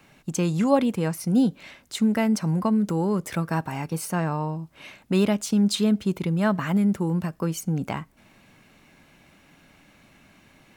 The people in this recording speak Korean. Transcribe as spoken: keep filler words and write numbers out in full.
이제 유월이 되었으니 중간 점검도 들어가 봐야겠어요. 매일 아침 지엠피 들으며 많은 도움 받고 있습니다.